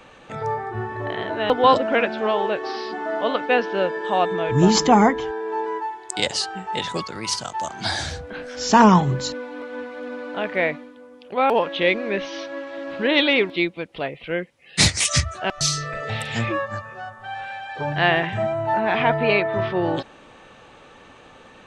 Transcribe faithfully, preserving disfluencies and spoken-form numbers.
And then while the credits roll, let's... Oh look, there's the hard mode. Restart? Button. Yes, it's called the restart button. Sounds. Okay. We're watching this really stupid playthrough. uh, uh, happy April Fool's.